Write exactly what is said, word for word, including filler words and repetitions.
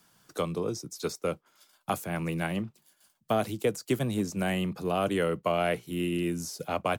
gondolas. It's just a, a family name. But he gets given his name Palladio by his uh, by